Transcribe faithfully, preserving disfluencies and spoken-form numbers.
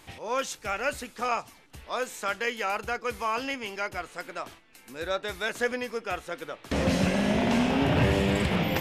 होश कर सिखा, और साडे यार दा कोई वाल नहीं विंगा कर सकदा, मेरा ते वैसे भी नहीं कोई कर सकदा।